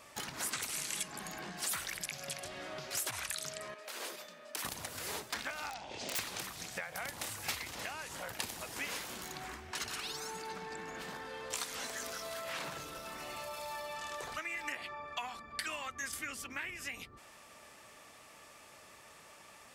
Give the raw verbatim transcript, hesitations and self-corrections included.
That hurts? It does hurt a bit. Let me in there. Oh, God, this feels amazing.